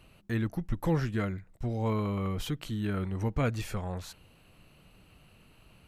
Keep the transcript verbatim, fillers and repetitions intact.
et le couple conjugal, pour euh, ceux qui euh, ne voient pas la différence.